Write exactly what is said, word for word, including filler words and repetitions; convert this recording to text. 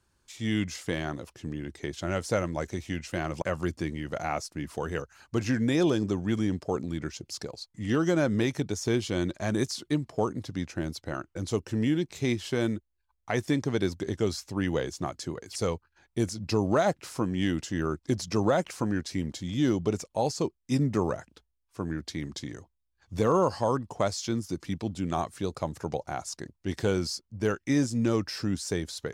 huge fan of communication. And I've said I'm like a huge fan of everything you've asked me for here, but you're nailing the really important leadership skills. You're going to make a decision, and it's important to be transparent. And so communication, I think of it as it goes three ways, not two ways. So it's direct from you to your, it's direct from your team to you, but it's also indirect from your team to you. There are hard questions that people do not feel comfortable asking because there is no true safe space.